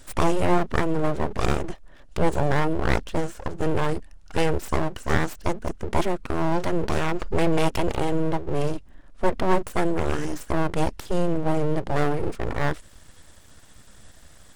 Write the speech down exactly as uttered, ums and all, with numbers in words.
I hear up on the riverbed, through the long reaches of the night, I am so exhausted that the bitter cold and damp may make an end of me, for toward sunrise there will be a keen wind blowing from earth.